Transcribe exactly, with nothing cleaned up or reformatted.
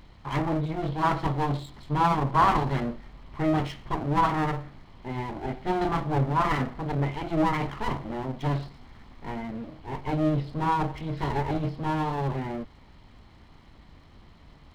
I would use lots of those smaller bottles and pretty much put water, and I fill them up with water and put them anywhere I could, you know, just um, any small piece, of, any small um,